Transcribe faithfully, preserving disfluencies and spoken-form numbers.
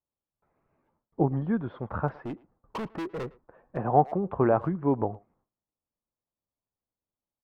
Au milieu de son tracé, côté haie, elle rencontre la rue Vauban.